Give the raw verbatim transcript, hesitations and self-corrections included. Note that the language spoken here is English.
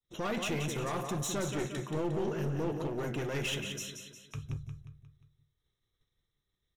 Supply chains are often subject to global and local regulations.